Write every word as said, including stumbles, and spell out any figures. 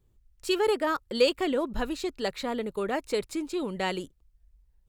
చివరగా, లేఖలో భవిష్యత్ లక్ష్యాలను కూడా చర్చించి ఉండాలి.